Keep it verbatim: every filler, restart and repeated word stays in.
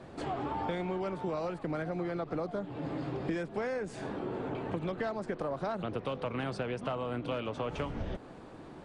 Tienen muy buenos jugadores que manejan muy bien la pelota y después pues no queda más que trabajar. Durante todo el torneo se había estado dentro de los ocho.